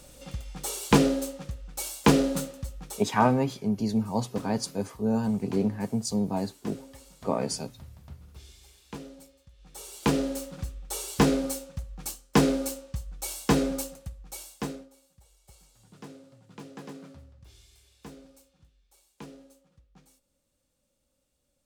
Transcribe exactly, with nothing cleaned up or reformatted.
Ich habe mich in diesem Haus bereits bei früheren Gelegenheiten zum Weißbuch geäußert.